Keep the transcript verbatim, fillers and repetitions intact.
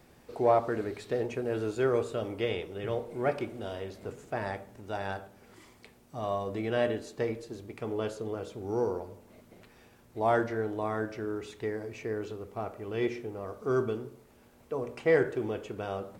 cooperative extension as a zero-sum game. They don't recognize the fact that uh, the United States has become less and less rural. Larger and larger scare, shares of the population are urban, don't care too much about